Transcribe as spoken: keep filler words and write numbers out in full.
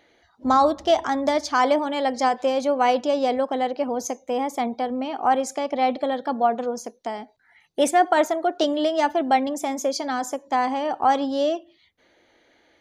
Mouth के अंदर छाले होने लग जाते हैं जो वाइट या येलो कलर के हो सकते हैं सेंटर में, और इसका एक रेड कलर का बॉर्डर हो सकता है। इसमें पर्सन को टिंगलिंग या फिर बर्निंग सेंसेशन आ सकता है, और ये